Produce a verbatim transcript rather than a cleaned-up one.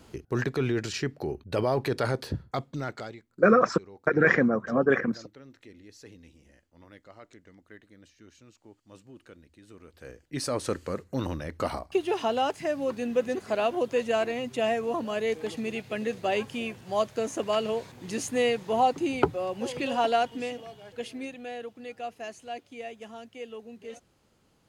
Political leadership को दबाव के तहत अपना कार्य के लिए सही नहीं है। उन्होंने कहा कि डेमोक्रेटिक इंस्टीट्यूशंस को मजबूत करने की जरूरत है। इस अवसर पर उन्होंने कहा कि जो हालात है वो दिन ब दिन खराब होते जा रहे हैं, चाहे वो हमारे कश्मीरी पंडित भाई की मौत का सवाल हो, जिसने बहुत ही मुश्किल हालात में कश्मीर में रुकने का फैसला किया। यहाँ के लोगों के